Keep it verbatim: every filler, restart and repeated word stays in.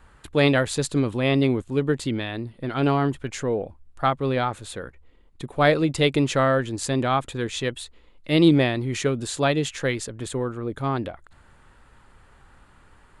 Explained our system of landing with Liberty men, an unarmed patrol, properly officered, to quietly take in charge and send off to their ships any men who showed the slightest trace of disorderly conduct.